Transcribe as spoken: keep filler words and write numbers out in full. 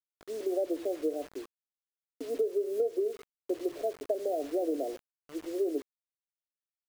plus il aura de chances de rater. Si vous devez lever, faites-le principalement en diagonale. Vous pouvez le